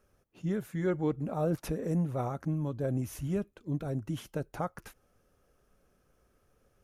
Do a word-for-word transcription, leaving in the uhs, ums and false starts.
Hierfür wurden alte n-Wagen modernisiert und ein dichter Takt